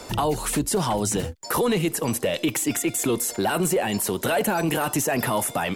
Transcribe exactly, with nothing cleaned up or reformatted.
Auch für zu Hause. Krone Hit und der X X X Lutz laden Sie ein zu drei Tagen Gratis-Einkauf beim